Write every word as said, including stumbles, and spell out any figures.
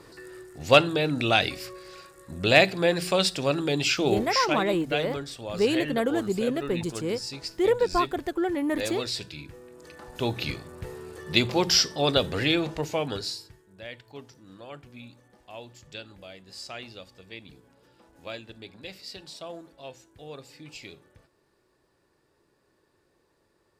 One Man Life. Black Man first one man show. என்னடா மழை இது? வெயிலுக்கு நடுவுல திடீர்னு பெஞ்சிச்சு. திரும்பி பார்க்கிறதுக்குள்ள நின்னுருச்சு. Diversity, Tokyo. They put on a brave performance that could not be outdone by the size of the venue, while the magnificent sound of Our Future